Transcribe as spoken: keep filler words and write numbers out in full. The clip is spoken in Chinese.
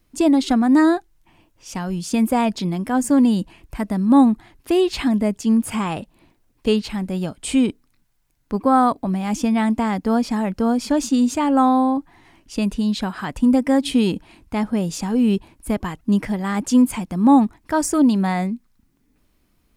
见了什么呢？小雨现在只能告诉你，他的梦非常的精彩，非常的有趣。不过我们要先让大耳朵小耳朵休息一下咯，先听一首好听的歌曲，待会小雨再把尼可拉精彩的梦告诉你们。